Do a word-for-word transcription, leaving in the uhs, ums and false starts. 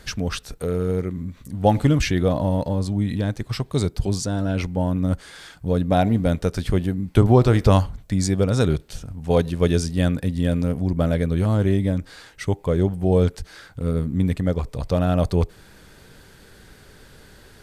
És most ö, van különbség a, az új játékosok között hozzáállásban, vagy bármiben? Tehát, hogy, hogy több volt a vita tíz évvel ezelőtt? Vagy, vagy ez egy ilyen, egy ilyen urbán legenda, hogy ah, régen sokkal jobb volt, mindenki megadta a találatot?